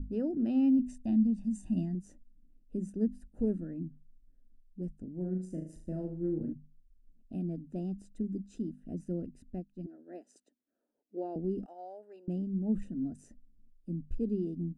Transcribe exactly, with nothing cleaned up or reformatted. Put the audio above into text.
The old man extended his hands, his lips quivering with the words that spelled ruin, and advanced to the chief as though expecting arrest, while we all remained motionless in pitying